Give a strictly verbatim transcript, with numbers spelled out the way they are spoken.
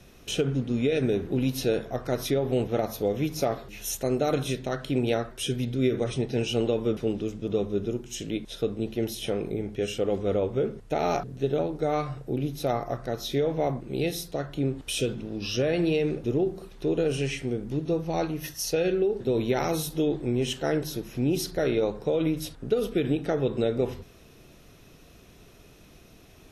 Przebudujemy ulicę Akacjową w Racławicach w standardzie takim, jak przewiduje właśnie ten Rządowy Fundusz Budowy Dróg, czyli z chodnikiem, z ciągiem pieszo-rowerowym. Ta droga, ulica Akacjowa, jest takim przedłużeniem dróg, które żeśmy budowali w celu dojazdu mieszkańców Niska i okolic do zbiornika wodnego w